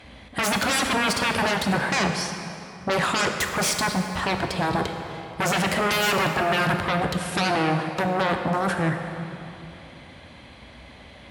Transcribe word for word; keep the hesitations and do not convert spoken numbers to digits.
As the coffin was taken out of the hearse, my heart twisted and palpitated, as if a command had been made upon it to follow and not move her.